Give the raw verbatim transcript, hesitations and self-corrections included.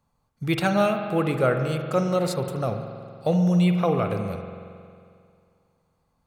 बिथाङा बडीगार्डनि कन्नड़ सावथुनाव अम्मूनि फाव लादोंमोन।